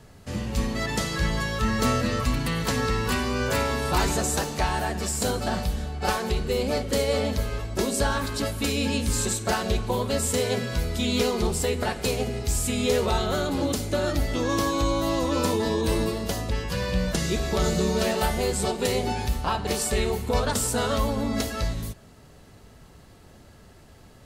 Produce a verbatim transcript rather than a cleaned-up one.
Faz essa cara de santa pra me derreter, usa artifícios pra me convencer que eu não sei pra quê, se eu a amo tanto. E quando ela resolver abrir seu coração,